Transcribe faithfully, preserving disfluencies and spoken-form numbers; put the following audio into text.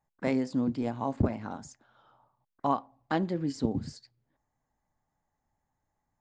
Beyers Naudé halfway house are under-resourced.